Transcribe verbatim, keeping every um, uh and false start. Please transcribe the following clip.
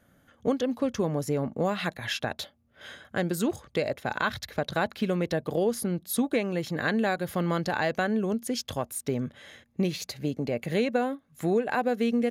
und im Kulturmuseum Oaxaca-Stadt. Ein Besuch der etwa acht Quadratkilometer großen, zugänglichen Anlage von Monte Alban lohnt sich trotzdem. Nicht wegen der Gräber, wohl aber wegen der